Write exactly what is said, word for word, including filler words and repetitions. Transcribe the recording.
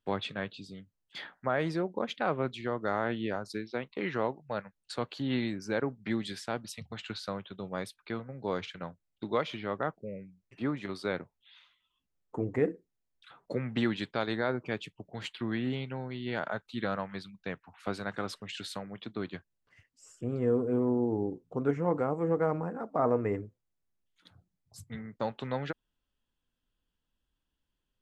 Fortnitezinho. Mas eu gostava de jogar e às vezes ainda jogo, mano. Só que zero build, sabe? Sem construção e tudo mais, porque eu não gosto, não. Tu gosta de jogar com build ou zero? Com o quê? Com build, tá ligado? Que é tipo construindo e a- atirando ao mesmo tempo, fazendo aquelas construção muito doida. Sim, eu, eu. Quando eu jogava, eu jogava mais na bala mesmo. Então tu não